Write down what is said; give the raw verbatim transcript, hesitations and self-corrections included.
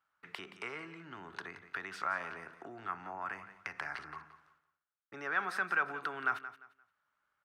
che Egli nutre per Israele un amore eterno. Quindi abbiamo sempre avuto una